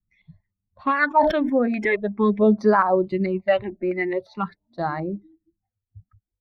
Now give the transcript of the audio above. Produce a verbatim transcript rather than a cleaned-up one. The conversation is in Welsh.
Pa fath o fwyd oedd y bobl dlawd yn ei dderbyn yn y slotau?